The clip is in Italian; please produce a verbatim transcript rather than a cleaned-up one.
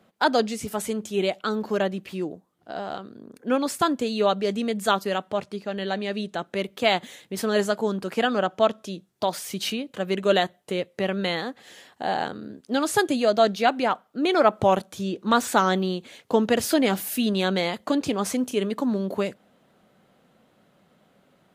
ad oggi si fa sentire ancora di più. Uh, nonostante io abbia dimezzato i rapporti che ho nella mia vita perché mi sono resa conto che erano rapporti tossici, tra virgolette, per me, uh, nonostante io ad oggi abbia meno rapporti ma sani con persone affini a me, continuo a sentirmi comunque